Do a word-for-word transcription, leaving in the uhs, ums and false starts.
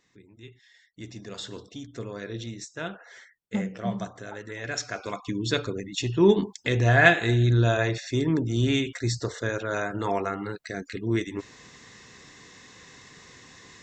quindi io ti dirò solo titolo e regista, e Ok. però vattene a vedere a scatola chiusa, come dici tu, ed è il, il film di Christopher Nolan, che anche lui è di